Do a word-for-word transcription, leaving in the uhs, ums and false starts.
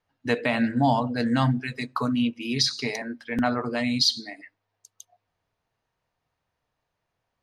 Depèn molt del nombre de conidis que entren a l'organisme.